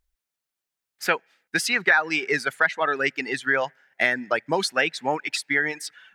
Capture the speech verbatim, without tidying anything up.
So the Sea of Galilee is a freshwater lake in Israel, and like most lakes, won't experience